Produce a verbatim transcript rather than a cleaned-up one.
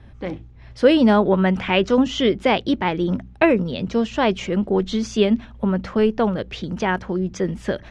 对，所以呢，我们台中市在一百零二年就率全国之先，我们推动了平价托育政策，